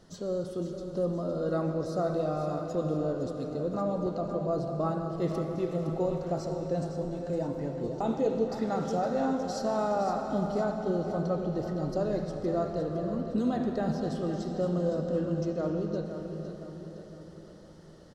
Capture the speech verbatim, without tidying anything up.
să solicităm rambursarea fondurilor respective. N-am avut aprobați bani efectiv în cont ca să putem spune că i-am pierdut. Am pierdut finanțarea, s-a încheiat contractul de finanțare, a expirat termenul, nu mai puteam să solicităm prelungirea lui de